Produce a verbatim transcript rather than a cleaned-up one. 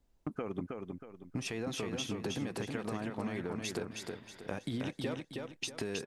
Sordum, sordum, sordum. Şeyden sordum, şimdi dedim ya tekrardan aynı konuya geliyorum işte. işte. Ya, iyilik yap, yap işte